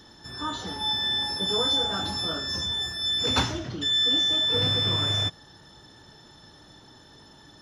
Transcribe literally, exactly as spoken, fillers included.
Caution. The doors are about to close. For your safety, please stay clear of the doors.